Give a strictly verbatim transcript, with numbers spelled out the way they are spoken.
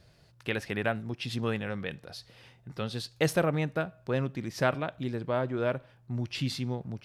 que les generan muchísimo dinero en ventas. Entonces, esta herramienta pueden utilizarla y les va a ayudar muchísimo, muchísimo.